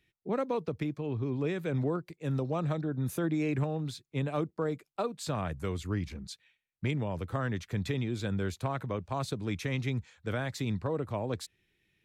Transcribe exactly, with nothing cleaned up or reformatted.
What about the people who live and work in the one hundred thirty-eight homes in outbreak outside those regions? Meanwhile, the carnage continues, and there's talk about possibly changing the vaccine protocol.